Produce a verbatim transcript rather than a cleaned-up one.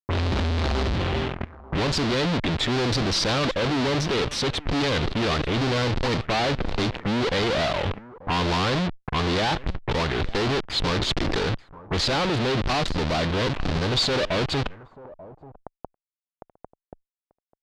Once again, you can tune into the sound every Wednesday at six p m here on eighty-nine point five K Q A L. Online, on the app, or on your favorite smart speaker. The sound is made possible by a grant from the Minnesota Arts and